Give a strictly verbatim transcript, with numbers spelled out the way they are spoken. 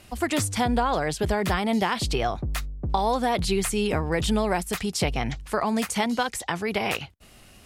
for just ten dollars with our Dine and Dash deal. All that juicy, original recipe chicken for only ten bucks every day.